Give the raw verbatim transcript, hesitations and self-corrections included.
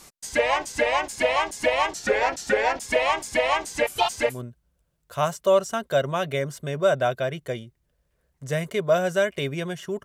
ख़ासि तौर सां कर्मा गेम्स में बि अदाकारी कई, जंहिं खे ॿ हज़ार टेवीह में शूट